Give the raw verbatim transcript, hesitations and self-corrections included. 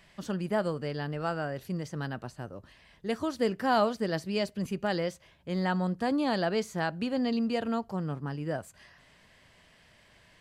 Hemos olvidado de la nevada del fin de semana pasado. Lejos del caos de las vías principales, en la montaña alavesa viven el invierno con normalidad.